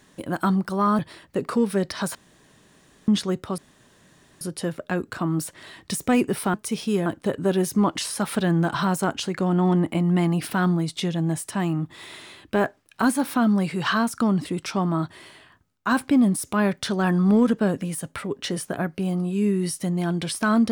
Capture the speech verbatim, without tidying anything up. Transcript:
I'm glad that COVID has hugely positive outcomes, despite the fact to hear that there is much suffering that has actually gone on in many families during this time. But as a family who has gone through trauma, I've been inspired to learn more about these approaches that are being used in the understanding